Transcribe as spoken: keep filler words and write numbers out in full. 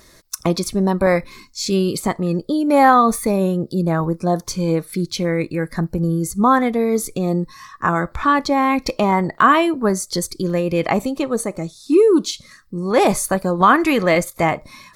I just remember she sent me an email saying, you know, we'd love to feature your company's monitors in our project. And I was just elated. I think it was like a huge list, like a laundry list that